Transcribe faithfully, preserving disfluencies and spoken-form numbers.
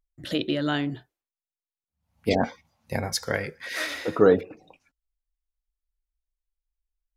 completely alone. Yeah, yeah, that's great. Agree.